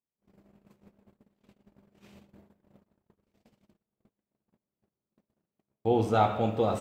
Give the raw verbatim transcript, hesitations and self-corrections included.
Vou usar a pontuação